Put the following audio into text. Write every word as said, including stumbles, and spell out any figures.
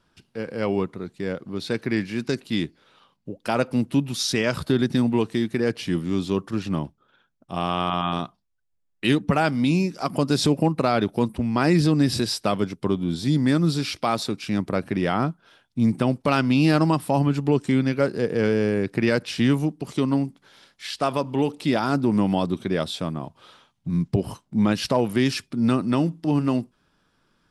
é, é outra, que é, você acredita que o cara com tudo certo, ele tem um bloqueio criativo, e os outros não. Ah, eu, para mim, aconteceu o contrário. Quanto mais eu necessitava de produzir, menos espaço eu tinha para criar. Então, para mim, era uma forma de bloqueio nega- é, é, criativo, porque eu não estava bloqueado o meu modo criacional. Hum, Por, mas talvez não, não por não